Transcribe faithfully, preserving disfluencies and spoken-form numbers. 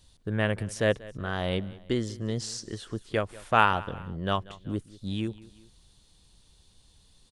The mannequin said, "My business is with your father, not with you."